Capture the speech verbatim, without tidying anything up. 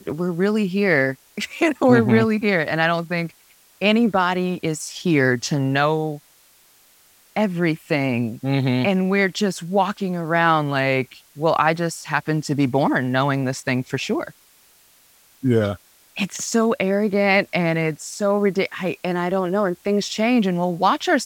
we're really here. you know, we're mm-hmm. really here. And I don't think anybody is here to know everything. Mm-hmm. And we're just walking around like, well, I just happened to be born knowing this thing for sure. Yeah. It's so arrogant and it's so ridiculous. And I don't know. And things change and we'll watch our